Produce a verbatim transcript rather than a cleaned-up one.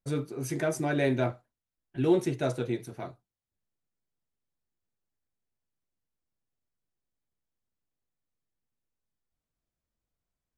Also das sind ganz neue Länder. Lohnt sich das, dorthin zu fahren?